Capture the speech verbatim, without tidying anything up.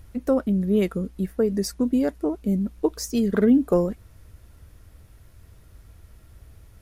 Escrito en griego y fue descubierto en Oxirrinco.